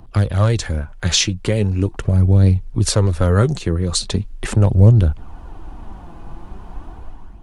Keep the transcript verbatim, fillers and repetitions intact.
I eyed her as she again looked my way with some of her own curiosity, if not wonder.